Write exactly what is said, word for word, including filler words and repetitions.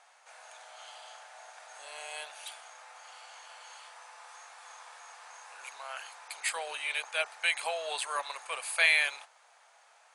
And there's my control unit. That big hole is where I'm going to put a fan